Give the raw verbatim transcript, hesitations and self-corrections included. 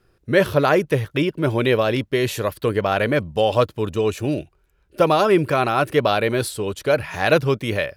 मैं खलाई तहक़ीक़ में होने वाली पेशरफ़्तों के बारे में बहुत पुरजोश हूँ! तमाम इम्कानात के बारे में सोच कर हैरत होती है।